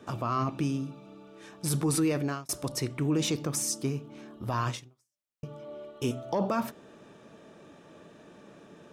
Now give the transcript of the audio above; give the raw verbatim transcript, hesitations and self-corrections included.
a vábí, vzbuzuje v nás pocit důležitosti, vážnosti i obav